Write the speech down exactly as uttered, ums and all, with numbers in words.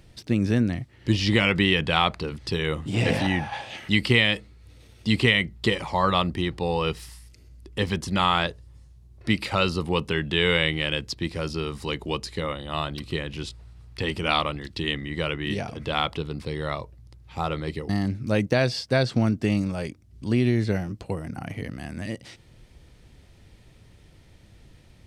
things in there. But you got to be adaptive too. Yeah. If you you can't you can't get hard on people if if it's not because of what they're doing and it's because of like what's going on. You can't just take it out on your team. You got to be yeah. adaptive and figure out how to make it work. And like that's that's one thing. Like leaders are important out here, man. It,